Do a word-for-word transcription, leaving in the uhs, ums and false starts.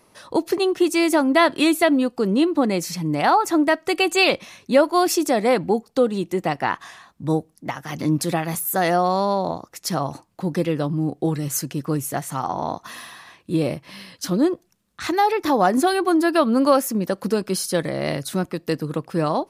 오프닝 퀴즈 정답 일삼육구 님 보내주셨네요. 정답 뜨개질. 여고 시절에 목도리 뜨다가 목 나가는 줄 알았어요. 그쵸? 고개를 너무 오래 숙이고 있어서. 예, 저는 하나를 다 완성해 본 적이 없는 것 같습니다. 고등학교 시절에. 중학교 때도 그렇고요.